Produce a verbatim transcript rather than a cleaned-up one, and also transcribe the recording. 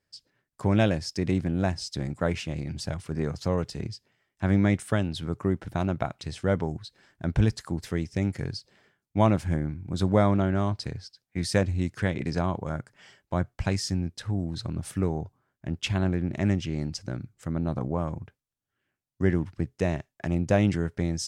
Cornelis did even less to ingratiate himself with the authorities, having made friends with a group of Anabaptist rebels and political free-thinkers, one of whom was a well-known artist who said he created his artwork by placing the tools on the floor and channeling energy into them from another world. Riddled with debt and in danger of being